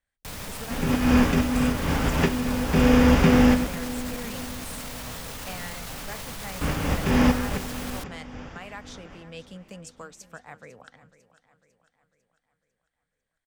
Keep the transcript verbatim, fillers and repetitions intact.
Making things worse for everyone.